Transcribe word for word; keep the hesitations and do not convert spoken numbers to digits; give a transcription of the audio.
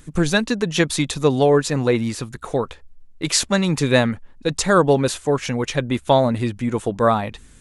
He presented the gypsy to the lords and ladies of the court, explaining to them the terrible misfortune which had befallen his beautiful bride.